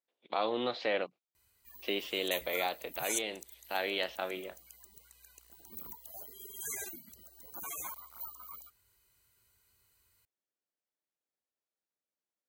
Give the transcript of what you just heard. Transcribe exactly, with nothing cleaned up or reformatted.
Va uno cero. Sí, sí, le pegaste. Está bien. Sabía, sabía.